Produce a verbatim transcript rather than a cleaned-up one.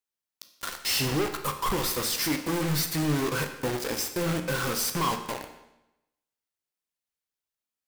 She walked across the street wearing studio headphones and staring at her smartphone.